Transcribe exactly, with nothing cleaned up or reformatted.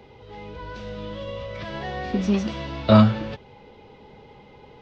Mhm. Ah.